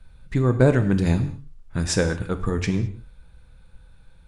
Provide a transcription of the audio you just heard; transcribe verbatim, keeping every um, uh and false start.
"You are better, madame," I said, approaching.